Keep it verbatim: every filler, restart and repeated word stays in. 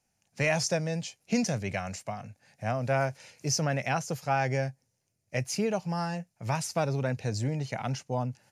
Wer ist der Mensch hinter Vegan Sparen? Ja, und da ist so meine erste Frage, erzähl doch mal, was war so dein persönlicher Ansporn,